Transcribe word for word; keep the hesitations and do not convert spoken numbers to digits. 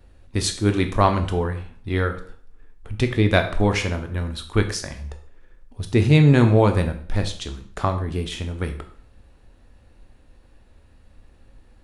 This goodly promontory, the earth, particularly that portion of it known as quicksand, was to him no more than a pestilent congregation of vapor.